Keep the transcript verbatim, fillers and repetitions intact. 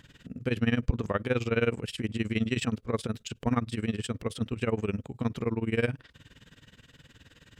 weźmiemy pod uwagę, że właściwie dziewięćdziesiąt procent czy ponad dziewięćdziesiąt procent udziału w rynku kontroluje